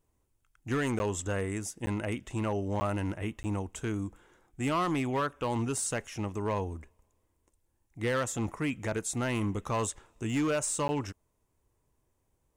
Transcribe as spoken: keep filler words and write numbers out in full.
During those days, in eighteen oh one and eighteen oh two, the Army worked on this section of the road. Garrison Creek got its name because the U S soldiers